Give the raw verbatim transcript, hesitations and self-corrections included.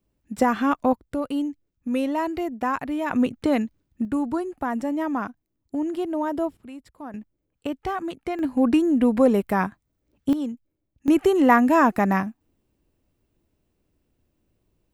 ᱡᱟᱦᱟᱸ ᱚᱠᱛᱚ ᱤᱧ ᱢᱮᱞᱟᱱ ᱨᱮ ᱫᱟᱜ ᱨᱮᱭᱟᱜ ᱢᱤᱫᱴᱟᱝ ᱰᱩᱵᱟᱹᱧ ᱯᱟᱸᱡᱟ ᱧᱟᱢᱟ ᱩᱱᱜᱮ ᱱᱚᱶᱟ ᱫᱚ ᱯᱷᱨᱤᱡᱽ ᱠᱷᱚᱱ ᱮᱴᱟᱜ ᱢᱤᱫᱴᱟᱝ ᱦᱩᱰᱤᱧ ᱰᱩᱵᱟᱹ ᱞᱮᱠᱟ ᱾ ᱤᱧ ᱱᱤᱛᱤᱧ ᱞᱟᱸᱜᱟ ᱟᱠᱟᱱᱟ ᱾